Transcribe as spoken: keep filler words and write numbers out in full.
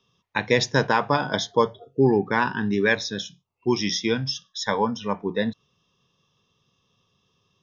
Aquesta tapa es pot col·locar en diverses posicions segons la potència.